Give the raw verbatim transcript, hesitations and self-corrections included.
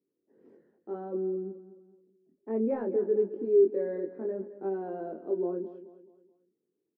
Um, and yeah, they're really cute. They're kind of uh, a launch